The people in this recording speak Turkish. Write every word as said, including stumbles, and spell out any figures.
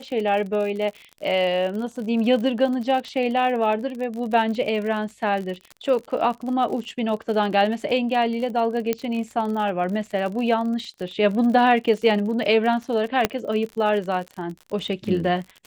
şeyler böyle, eee, nasıl diyeyim, yadırganacak şeyler vardır ve bu bence evrenseldir. Çok aklıma uç bir noktadan geldi. Mesela engelliyle dalga geçen insanlar var. Mesela bu yanlıştır. Ya bunu da herkes yani bunu evrensel olarak herkes ayıplar zaten o şekilde.